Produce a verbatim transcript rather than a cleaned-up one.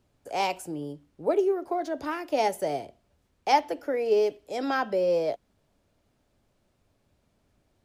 asked me, where do you record your podcast at? At the crib, in my bed.